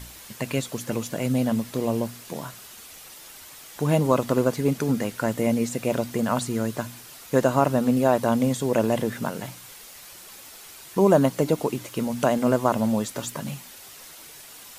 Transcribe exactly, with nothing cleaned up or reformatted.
että keskustelusta ei meinannut tulla loppua. Puheenvuorot olivat hyvin tunteikkaita ja niissä kerrottiin asioita, joita harvemmin jaetaan niin suurelle ryhmälle. Luulen, että joku itki, mutta en ole varma muistostani.